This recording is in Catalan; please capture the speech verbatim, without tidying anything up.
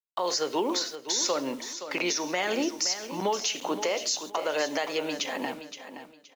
Els adults són crisomèlids molt xicotets o de grandària mitjana.